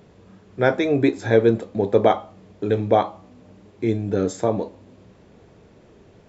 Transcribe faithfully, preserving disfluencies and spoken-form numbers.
Nothing beats having Murtabak Lembu in the summer.